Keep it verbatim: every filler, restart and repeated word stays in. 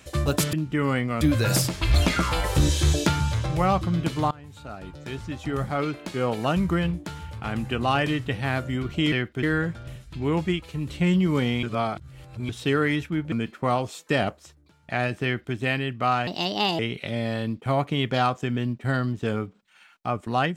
Let's been doing or do this. Welcome to Blindsight. This is your host, Bill Lundgren. I'm delighted to have you here. We'll be continuing the, the series we've been the twelve steps as they're presented by A A and talking about them in terms of of life